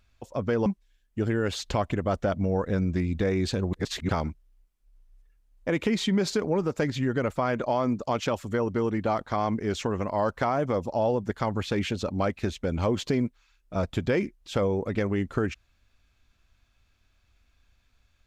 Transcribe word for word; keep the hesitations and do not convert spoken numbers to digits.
available. You'll hear us talking about that more in the days and weeks to come. And in case you missed it, one of the things you're going to find on on shelf availability dot com is sort of an archive of all of the conversations that Mike has been hosting uh, to date. So again, we encourage